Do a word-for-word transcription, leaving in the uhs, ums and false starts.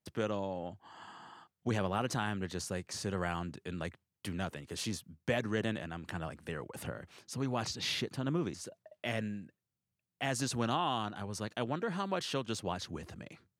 hospital. We have a lot of time to just like sit around and like do nothing because she's bedridden and I'm kind of like there with her. So we watched a shit ton of movies. And as this went on, I was like, I wonder how much she'll just watch with me.